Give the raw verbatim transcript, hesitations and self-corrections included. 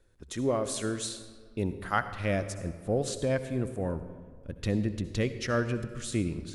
The two officers, in cocked hats and full staff uniform, attended to take charge of the proceedings.